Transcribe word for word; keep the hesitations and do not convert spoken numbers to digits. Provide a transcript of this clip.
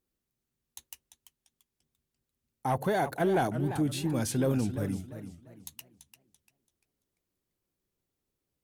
Akwai aƙalla butoci masu launin fari.